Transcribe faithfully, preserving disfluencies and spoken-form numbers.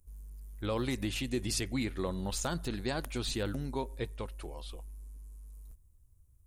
Lolly decide di seguirlo nonostante il viaggio sia lungo e tortuoso.